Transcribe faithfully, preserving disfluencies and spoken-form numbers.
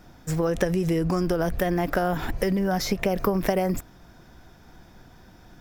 Ez volt a vívő gondolat ennek a Nő a Siker konferenciának.